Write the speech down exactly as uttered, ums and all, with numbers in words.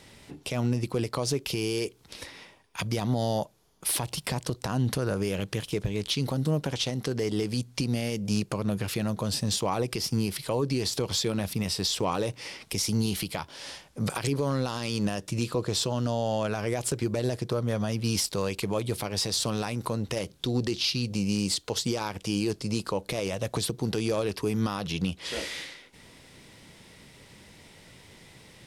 che è una di quelle cose che abbiamo faticato tanto ad avere. Perché? Perché il cinquantuno per cento delle vittime di pornografia non consensuale, che significa, o di estorsione a fine sessuale, che significa arrivo online, ti dico che sono la ragazza più bella che tu abbia mai visto e che voglio fare sesso online con te, tu decidi di sposarti, io ti dico ok, a questo punto io ho le tue immagini. Certo.